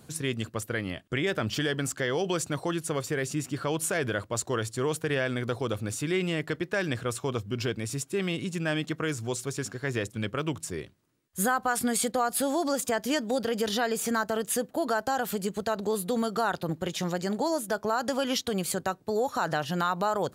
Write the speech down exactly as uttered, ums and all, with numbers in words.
средних по стране. При этом Челябинская область находится во всероссийских аутсайдерах по скорости роста реальных доходов населения, капитальных расходов в бюджетной системе и динамике производства сельскохозяйственной продукции. За опасную ситуацию в области ответ бодро держали сенаторы Цыпко, Гатаров и депутат Госдумы Гартунг. Причем в один голос докладывали, что не все так плохо, а даже наоборот.